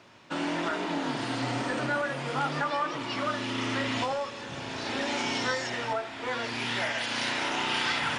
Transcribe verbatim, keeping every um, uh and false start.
Doesn't know when to give up. Come on, enjoy it. Stay forward. Choose through whatever you can.